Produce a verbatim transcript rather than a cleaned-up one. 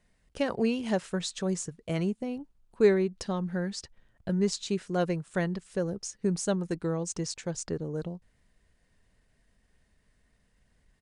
"Can't we have first choice of anything?" queried Tom Hurst, a mischief-loving friend of Philip's, whom some of the girls distrusted a little.